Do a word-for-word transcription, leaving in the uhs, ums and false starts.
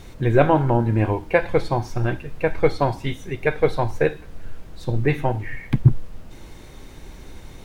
Les amendements numéros quatre cent cinq, quatre cent six et quatre cent sept sont défendus.